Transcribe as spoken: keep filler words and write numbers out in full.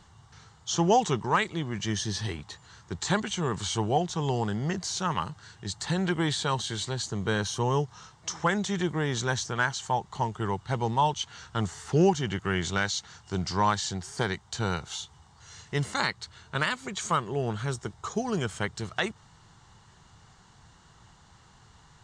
Sir Walter greatly reduces heat. The temperature of a Sir Walter lawn in midsummer is ten degrees Celsius less than bare soil, twenty degrees less than asphalt, concrete or pebble mulch, and forty degrees less than dry synthetic turfs. In fact, an average front lawn has the cooling effect of eight